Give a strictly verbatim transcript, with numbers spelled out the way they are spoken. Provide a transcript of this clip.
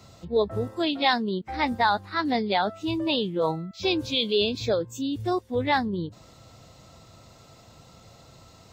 我不会让你看到他们聊天内容，甚至连手机都不让你